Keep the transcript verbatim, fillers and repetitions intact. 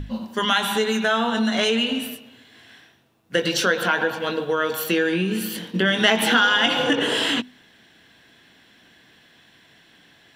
For my city, though, in the eighties, the Detroit Tigers won the World Series during that time.